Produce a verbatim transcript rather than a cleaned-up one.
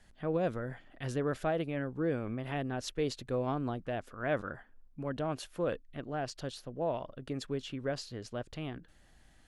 However, as they were fighting in a room, it had not space to go on like that forever. Mordaunt's foot at last touched the wall, against which he rested his left hand.